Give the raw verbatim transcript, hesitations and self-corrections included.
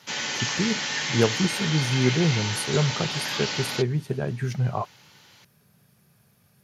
Теперь я выступлю с заявлением в своем качестве представителя Южной Африки.